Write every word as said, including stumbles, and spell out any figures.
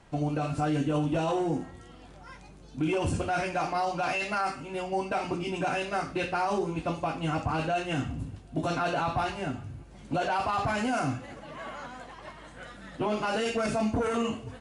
mengundang saya jauh-jauh. Beliau sebenarnya nggak mau, nggak enak ini mengundang begini, nggak enak. Dia tahu ini tempatnya apa adanya, bukan ada apanya, nggak ada apa-apanya, cuman ada kue sempul.